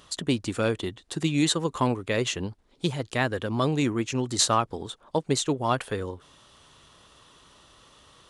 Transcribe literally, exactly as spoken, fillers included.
to be devoted to the use of a congregation he had gathered among the original disciples of Mister Whitefield.